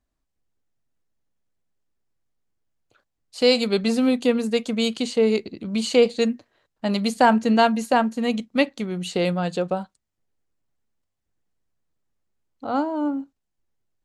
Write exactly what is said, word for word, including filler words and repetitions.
Şey gibi bizim ülkemizdeki bir iki şey bir şehrin hani bir semtinden bir semtine gitmek gibi bir şey mi acaba? Aa,